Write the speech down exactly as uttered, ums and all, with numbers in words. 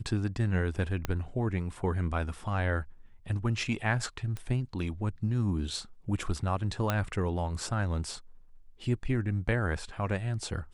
to the dinner that had been hoarding for him by the fire, and when she asked him faintly what news, which was not until after a long silence, he appeared embarrassed how to answer.